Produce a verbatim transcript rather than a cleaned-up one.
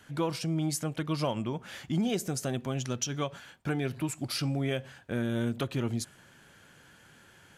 gorszym ministrem tego rządu i nie jestem w stanie pojąć, dlaczego premier Tusk utrzymuje e, to kierownictwo.